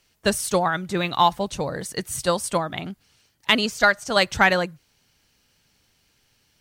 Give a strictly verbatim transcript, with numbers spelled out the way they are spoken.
the storm doing awful chores. It's still storming. And he starts to like try to like